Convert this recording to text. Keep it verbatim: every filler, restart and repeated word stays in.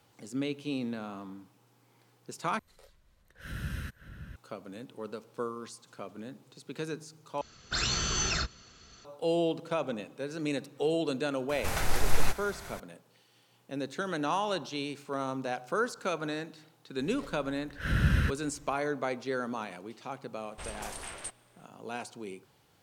is making, um, is talking covenant or the first covenant, just because it's called old covenant. That doesn't mean it's old and done away. It's the first covenant. And the terminology from that first covenant to the new covenant was inspired by Jeremiah. We talked about that uh, last week.